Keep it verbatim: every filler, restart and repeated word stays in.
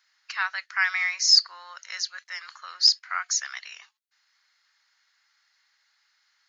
Catholic primary school is within close proximity.